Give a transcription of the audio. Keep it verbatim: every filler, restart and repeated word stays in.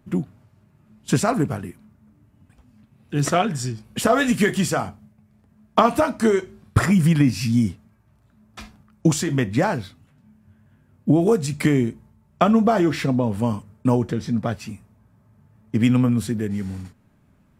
Tout. C'est ça que je veux parler. Et ça le dit. Ça veut dire que qui ça? En tant que privilégié, ou c'est médias, ou on dit que, en nous bas, il y a chambre en vent dans l'hôtel, c'est nous partis. Et puis nous-mêmes, nous, c'est dernier monde.